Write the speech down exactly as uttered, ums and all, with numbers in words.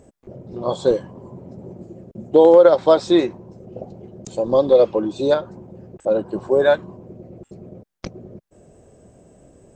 no sé, dos horas fácil llamando a la policía para que fueran